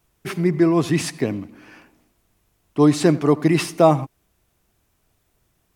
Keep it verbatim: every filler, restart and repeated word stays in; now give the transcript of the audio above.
mi bylo ziskem. To jsem pro Krista